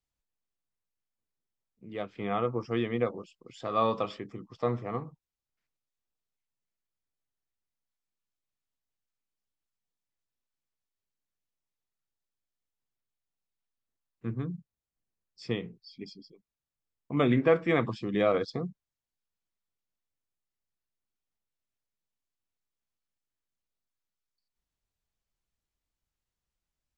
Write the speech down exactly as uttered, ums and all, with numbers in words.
Y al final, pues oye, mira, pues, pues se ha dado otra circunstancia, ¿no? Ujú. Sí, sí, sí, sí. Hombre, el Inter tiene posibilidades, ¿eh?